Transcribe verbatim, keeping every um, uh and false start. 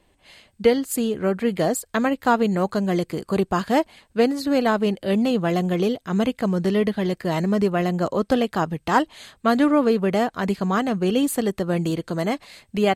Delcy Rodrigues அமெரிக்காவின் நோக்கங்களுக்கு, குறிப்பாக வெனிசுவேலாவின் எண்ணெய் வளங்களில் அமெரிக்க முதலீடுகளுக்கு அனுமதி வழங்க ஒத்துழைக்காவிட்டால் மதுரோவை விட அதிகமான விலை செலுத்த வேண்டியிருக்கும் என தி